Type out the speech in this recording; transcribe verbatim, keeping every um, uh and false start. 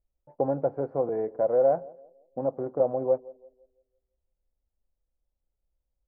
Comentas eso de Carrera, una película muy buena.